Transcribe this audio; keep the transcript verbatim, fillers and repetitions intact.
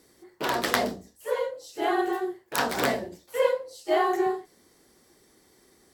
Advent sind Sterne, Advent sind Sterne.